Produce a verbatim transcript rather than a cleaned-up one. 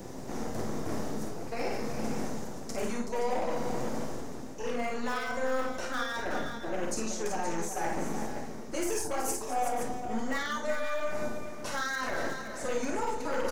Okay? And you go in a ladder pattern. I'm going to teach you that in a second. This is what's called ladder pattern. So you don't